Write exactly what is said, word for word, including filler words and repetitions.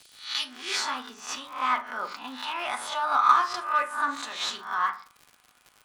I wish I could take that boat and carry Estrella off to Fort Sumter, she thought.